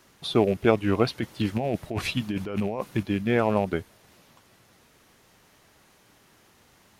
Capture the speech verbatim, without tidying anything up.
seront perdus respectivement au profit des Danois et des Néerlandais.